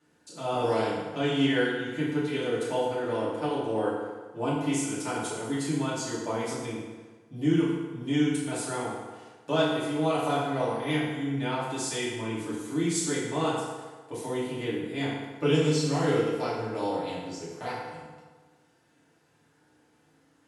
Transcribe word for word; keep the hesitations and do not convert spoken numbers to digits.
uh, right. a year, you can put together a twelve hundred dollar pedal board one piece at a time. So every two months you're buying something new to new to mess around with. But if you want a five hundred dollar amp, you now have to save money for three straight months before you can get an amp. But in this scenario, the five hundred dollar amp is the crap amp.